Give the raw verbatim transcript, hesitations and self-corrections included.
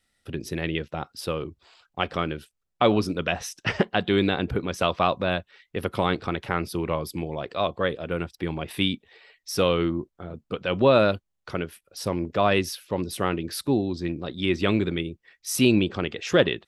confidence in any of that. So I kind of, I wasn't the best at doing that and put myself out there. If a client kind of cancelled, I was more like, oh, great, I don't have to be on my feet. So, uh, but there were kind of some guys from the surrounding schools in like years younger than me, seeing me kind of get shredded.